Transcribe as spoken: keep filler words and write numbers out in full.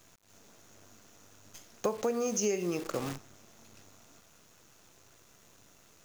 по понедельникам